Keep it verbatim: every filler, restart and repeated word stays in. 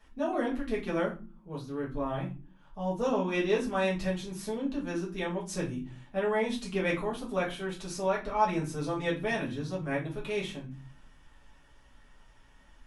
"Nowhere in particular," was the reply, "although it is my intention soon to visit the Emerald City and arrange to give a course of lectures to select audiences on the advantages of magnification."